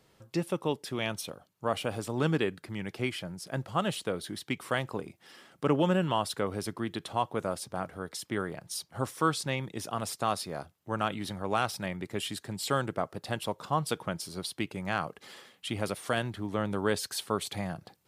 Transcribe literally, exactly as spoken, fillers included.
difficult to answer. Russia has limited communications and punished those who speak frankly. But a woman in Moscow has agreed to talk with us about her experience. Her first name is Anastasia. We're not using her last name because she's concerned about potential consequences of speaking out. She has a friend who learned the risks firsthand.